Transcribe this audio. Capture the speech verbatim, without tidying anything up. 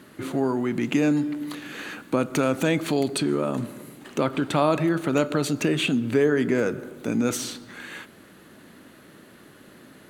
Before we begin, but uh, thankful to um, Doctor Todd here for that presentation. Very good. And this